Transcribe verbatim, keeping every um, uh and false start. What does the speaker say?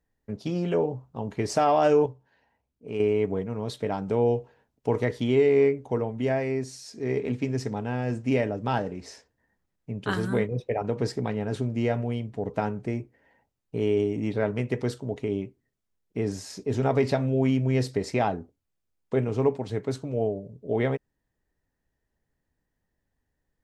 tranquilo, aunque es sábado. Eh, bueno, no, esperando, porque aquí en Colombia es eh, el fin de semana es Día de las Madres. Entonces, Ah, bueno, esperando pues que mañana es un día muy importante eh, y realmente pues como que es, es una fecha muy, muy especial. Pues no solo por ser pues como obviamente